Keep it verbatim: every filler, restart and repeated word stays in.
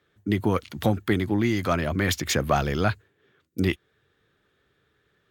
niin kuin pomppii niin kuin liigan ja mestiksen välillä, niin